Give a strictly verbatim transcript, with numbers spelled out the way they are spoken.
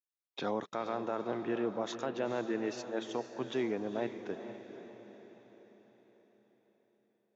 Жабыркагандардын бири башка жана денесине сокку жегенин айтты.